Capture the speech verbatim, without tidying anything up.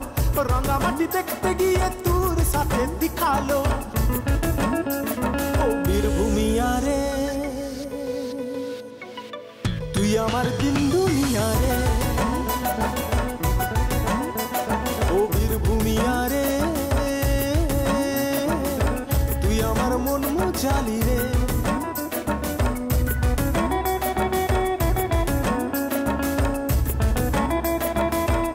রাঙামাটি দেখতে গিয়ে তোর সাথে দেখালো ও বীরভূমিয়া রে তুই আমার দিন দুনিয়া রে ও বীরভূমিয়া রে তুই আমার মন মজালি রে